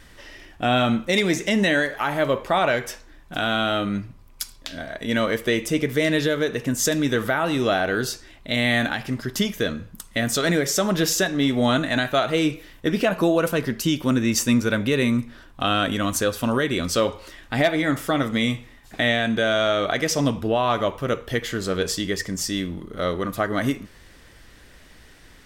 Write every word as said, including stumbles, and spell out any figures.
Um, anyways, in there, I have a product. Um, uh, you know, if they take advantage of it, they can send me their value ladders and I can critique them. And so anyway, someone just sent me one and I thought, hey, it'd be kind of cool. What if I critique one of these things that I'm getting, uh, you know, on Sales Funnel Radio? And so I have it here in front of me. And uh, I guess on the blog, I'll put up pictures of it so you guys can see uh, what I'm talking about. He,